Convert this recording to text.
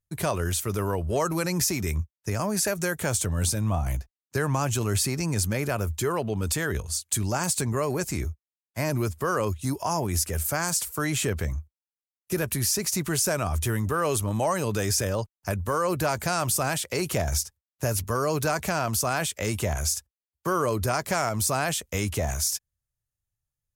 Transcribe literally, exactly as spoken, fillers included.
colors for their award-winning seating, they always have their customers in mind. Their modular seating is made out of durable materials to last and grow with you. And with Burrow, you always get fast, free shipping. Get up to sixty percent off during Burrow's Memorial Day sale at burrow.com slash ACAST. That's burrow.com slash ACAST. burrow.com slash ACAST.